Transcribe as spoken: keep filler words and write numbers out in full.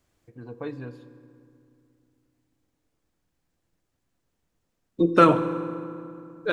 A empresa faz isso. Então.